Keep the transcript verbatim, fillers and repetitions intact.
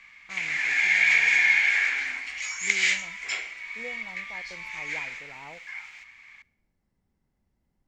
อ่านหนังสือพิมพ์วันนี้รู้นะเรื่องนั้นกลายเป็นข่าวใหญ่ไปแล้ว